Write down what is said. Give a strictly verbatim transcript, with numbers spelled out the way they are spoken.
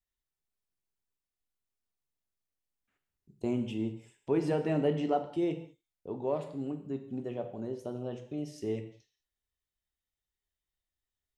Entendi. Pois é, eu tenho vontade de ir lá porque eu gosto muito de comida japonesa, tá dando vontade de conhecer.